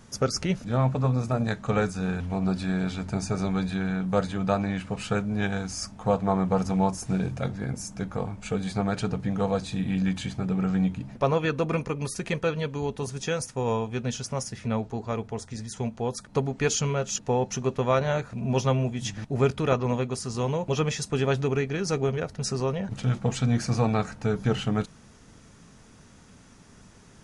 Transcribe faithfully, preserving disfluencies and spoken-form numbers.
Swerski? Ja mam podobne zdanie jak koledzy. Mam nadzieję, że ten sezon będzie bardziej udany niż poprzednie. Skład mamy bardzo mocny, tak więc tylko przychodzić na mecze, dopingować i, i liczyć na dobre wyniki. Panowie, dobrym prognostykiem pewnie było to zwycięstwo w jednej szesnastej finału Pucharu Polski z Wisłą Płock. To był pierwszy mecz po przygotowaniach. Można mówić uwertura do nowego sezonu. Możemy się spodziewać dobrej gry Zagłębia w tym sezonie? Czy w poprzednich sezonach te pierwsze mecze